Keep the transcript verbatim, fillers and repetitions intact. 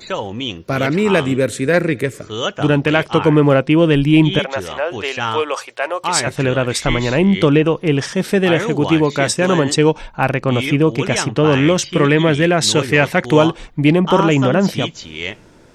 Para mí la diversidad es riqueza. Durante el acto conmemorativo del Día Internacional del Pueblo Gitano que se ha celebrado esta mañana en Toledo, el jefe del Ejecutivo castellano-manchego ha reconocido que casi todos los problemas de la sociedad actual vienen por la ignorancia.